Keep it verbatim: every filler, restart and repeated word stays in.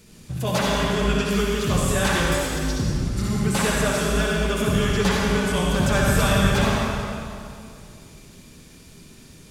Vor wurde nicht wirklich was ärgert. Du bist jetzt also der Bruder von Jürgen, und verteilst seine